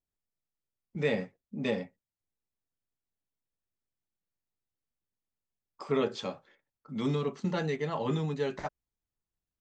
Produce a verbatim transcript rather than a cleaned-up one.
네, 네, 그렇죠. 그 눈으로 푼다는 얘기는 어느 문제를 딱